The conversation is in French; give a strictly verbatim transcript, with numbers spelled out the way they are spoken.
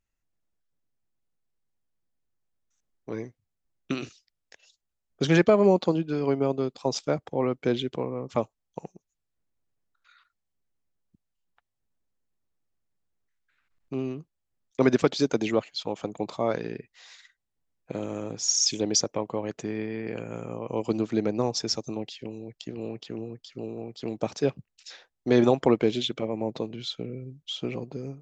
Oui. Mm. Parce que j'ai pas vraiment entendu de rumeurs de transfert pour le P S G pour le- enfin. Mm. Non, mais des fois, tu sais, tu as des joueurs qui sont en fin de contrat et euh, si jamais ça n'a pas encore été euh, renouvelé maintenant, c'est certainement qu'ils vont, qu'ils vont, qu'ils vont, qu'ils vont, qu'ils vont partir. Mais non, pour le P S G, j'ai pas vraiment entendu ce, ce genre de.